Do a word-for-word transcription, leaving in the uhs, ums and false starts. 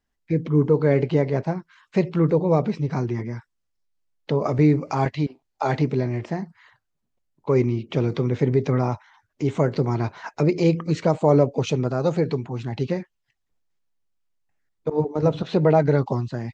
फिर प्लूटो को ऐड किया गया था, फिर प्लूटो को वापस निकाल दिया गया। तो अभी आठ ही आठ ही प्लेनेट्स हैं। कोई नहीं, चलो तुमने फिर भी थोड़ा इफर्ट तुम्हारा। अभी एक इसका फॉलो अप क्वेश्चन बता दो, फिर तुम पूछना, ठीक है? तो मतलब सबसे बड़ा ग्रह कौन सा है?